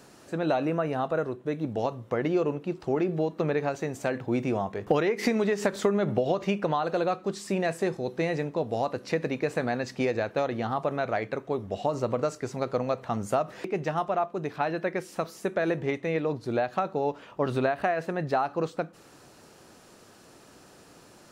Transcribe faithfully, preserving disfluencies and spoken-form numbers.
में लालिमा यहाँ पर रुतबे की बहुत बड़ी और उनकी थोड़ी बहुत तो मेरे ख्याल से इंसल्ट हुई थी वहां पे। और एक सीन मुझे इस एपिसोड में बहुत ही कमाल का लगा। कुछ सीन ऐसे होते हैं जिनको बहुत अच्छे तरीके से मैनेज किया जाता है और यहाँ पर मैं राइटर को बहुत जबरदस्त किस्म का करूंगा थम्स अप, जहां पर आपको दिखाया जाता है कि सबसे पहले भेजते हैं ये लोग जुलेखा को और जुलेखा ऐसे में जाकर उसका